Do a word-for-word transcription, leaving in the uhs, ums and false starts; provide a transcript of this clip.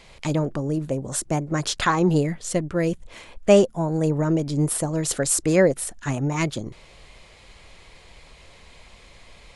"I don't believe they will spend much time here," said Braith. "They only rummage in cellars for spirits, I imagine."